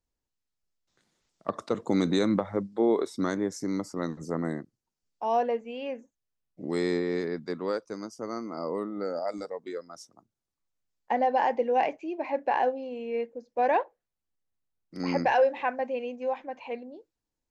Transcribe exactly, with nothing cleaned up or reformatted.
اكتر كوميديان بحبه اسماعيل ياسين مثلا زمان. اه، لذيذ. ودلوقتي مثلا اقول علي ربيع مثلا. انا بقى دلوقتي بحب قوي كزبرة. بحب امم. قوي محمد هنيدي واحمد حلمي.